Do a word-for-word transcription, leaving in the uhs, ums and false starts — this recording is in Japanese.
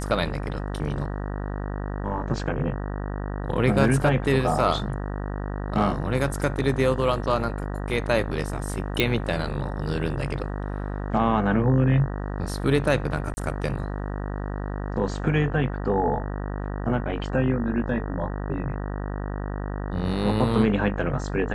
つかないんだけど、君の。ああ、確かにね。俺が使ってるさ、あ、うん、俺が使ってるデオドラントはなんか固形タイプでさ、石鹸みたいなのを塗るんだけど。ああ、なるほどね。スプレータイプなんか使ってんの？そう、スプレータイプと、なんか液体を塗るタイプもあって、うーん、パッと目に入ったのがスプレータイプ